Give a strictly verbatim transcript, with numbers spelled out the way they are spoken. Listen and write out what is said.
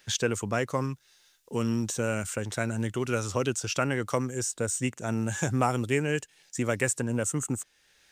Stelle vorbeikommen. Und äh, vielleicht eine kleine Anekdote, dass es heute zustande gekommen ist, das liegt an Maren Renelt. Sie war gestern in der fünften